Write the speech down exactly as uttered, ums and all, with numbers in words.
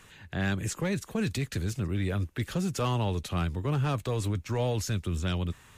Um, it's great. It's quite addictive, isn't it, really? And because it's on all the time, we're going to have those withdrawal symptoms now when it